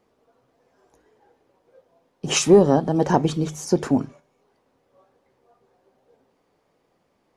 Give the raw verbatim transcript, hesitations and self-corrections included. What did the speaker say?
Ich schwöre, damit habe ich nichts zu tun.